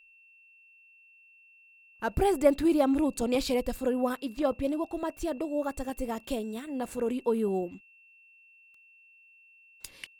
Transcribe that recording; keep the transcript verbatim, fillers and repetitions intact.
President William Ruto ni acerete bururi wa Ethiopia niguo kumatia ndugu gatagati ga Kenya na bururi uyu.